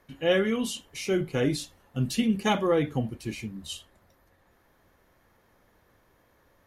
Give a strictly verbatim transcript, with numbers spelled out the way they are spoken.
Aerials, showcase and team cabaret competitions.